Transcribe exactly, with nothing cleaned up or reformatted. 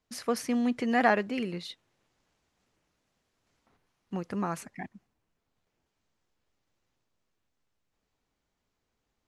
se fosse um itinerário de ilhas. Muito massa, cara.